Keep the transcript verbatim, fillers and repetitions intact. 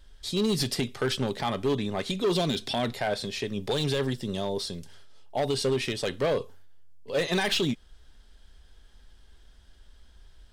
he needs to take personal accountability. And like, he goes on his podcast and shit, and he blames everything else and all this other shit. It's like, bro, and actually